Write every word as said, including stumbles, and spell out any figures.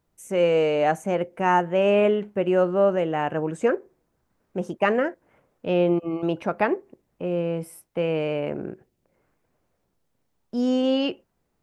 se acerca del periodo de la Revolución Mexicana en Michoacán. Este, y